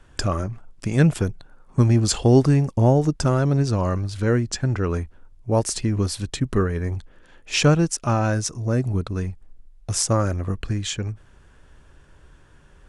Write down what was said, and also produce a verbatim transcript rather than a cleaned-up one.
time, the infant, whom he was holding all the time in his arms very tenderly, whilst he was vituperating, shut its eyes languidly, a sign of repletion.